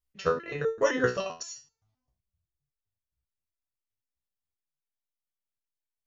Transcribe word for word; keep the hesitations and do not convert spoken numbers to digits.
Terminator, what are your thoughts?